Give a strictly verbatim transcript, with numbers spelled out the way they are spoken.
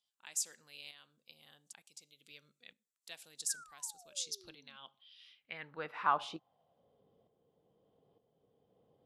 I certainly am, and I continue to be definitely just impressed with what she's putting out and with how she